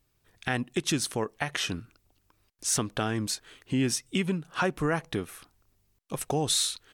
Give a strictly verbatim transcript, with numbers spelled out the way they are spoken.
and itches for action. Sometimes he is even hyperactive. Of course,